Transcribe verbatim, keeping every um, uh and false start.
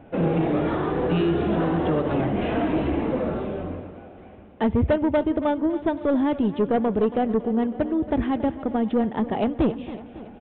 di seluruh Jawa Tengah. Asisten Bupati Temanggung Samsul Hadi juga memberikan dukungan penuh terhadap kemajuan A K M T.